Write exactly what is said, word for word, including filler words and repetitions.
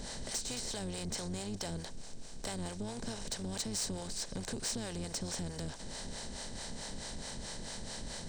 Stew slowly until nearly done. Then add one cup of tomato sauce and cook slowly until tender.